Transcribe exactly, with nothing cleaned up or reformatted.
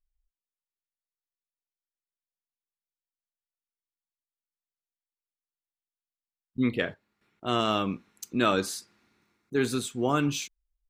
Okay. Um, no, it's there's this one.